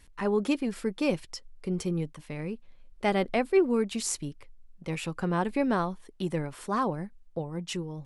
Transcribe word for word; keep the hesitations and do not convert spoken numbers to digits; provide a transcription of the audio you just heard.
I will give you for gift, continued the fairy, that at every word you speak, there shall come out of your mouth either a flower or a jewel.